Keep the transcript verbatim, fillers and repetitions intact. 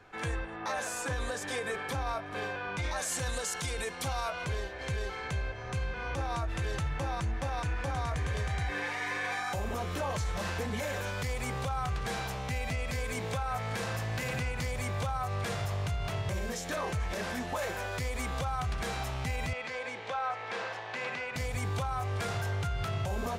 I said let's get it poppin'. I said let's get it poppin'. Poppin', pop, pop, poppin'. Oh my gosh, up in here. Diddy poppin', diddy diddy poppin', diddy diddy poppin'. And it's dope everywhere. Diddy poppin', diddy diddy poppin', diddy diddy poppin'. Oh my